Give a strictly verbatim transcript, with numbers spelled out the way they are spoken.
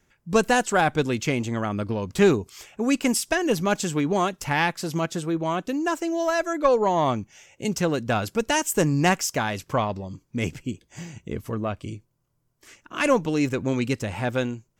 But that's rapidly changing around the globe, too. We can spend as much as we want, tax as much as we want, and nothing will ever go wrong until it does. But that's the next guy's problem, maybe, if we're lucky. I don't believe that when we get to heaven,